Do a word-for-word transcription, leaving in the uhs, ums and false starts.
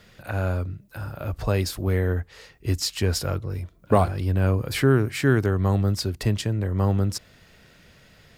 um, a place where it's just ugly. Right. Uh, you know, sure, sure, there are moments of tension. There are moments